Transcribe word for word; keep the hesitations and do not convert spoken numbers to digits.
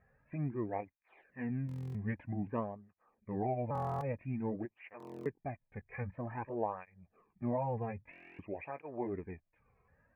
finger writes, and it moves on. Nor all thy tea nor wit shall it back to cancel half a line, nor all thy tears wash out a word of it.